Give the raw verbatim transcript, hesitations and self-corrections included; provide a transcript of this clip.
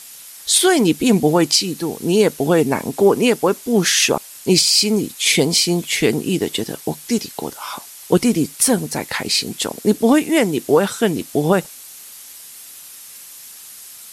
所以你并不会嫉妒，你也不会难过，你也不会不爽，你心里全心全意的觉得我弟弟过得好，我弟弟正在开心中，你不会怨，你不会恨，你不会